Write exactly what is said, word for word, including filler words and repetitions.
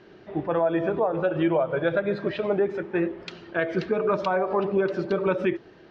ऊपर वाली से, तो आंसर जीरो आता है। जैसा कि इस क्वेश्चन में देख सकते हैं, x square plus five upon two x square plus six,